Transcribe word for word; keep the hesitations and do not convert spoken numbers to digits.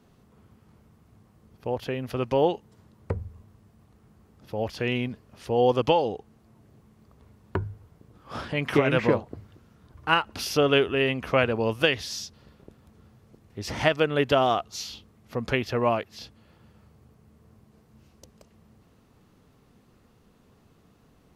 fourteen for the bull. fourteen for the bull. Incredible. Absolutely incredible. This is heavenly darts from Peter Wright.